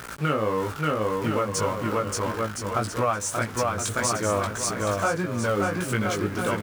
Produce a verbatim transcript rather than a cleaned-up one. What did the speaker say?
No, no. He went on, he went on, he went on. As Bryce, thank Bryce, thank cigar, cigar. I didn't know you'd finish with the dog.